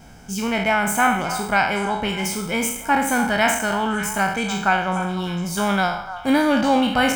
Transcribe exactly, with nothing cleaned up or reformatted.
viziune de ansamblu asupra Europei de Sud-Est, care să întărească rolul strategic al României în zonă. În anul două mii paisprezece,